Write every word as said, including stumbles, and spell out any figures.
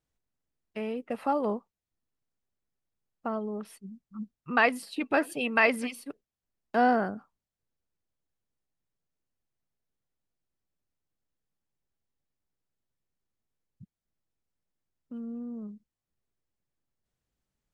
Eita, falou. Falou sim. Mas, tipo assim, mas isso. Ah, hum,